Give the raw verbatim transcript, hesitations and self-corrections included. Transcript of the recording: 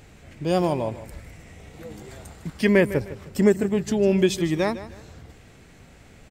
Bemalol. ikki metr. ikki metr o'lchuv o'n besh ligidan.